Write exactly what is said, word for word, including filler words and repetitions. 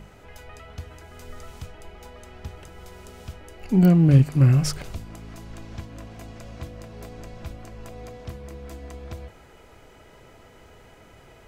Then make mask.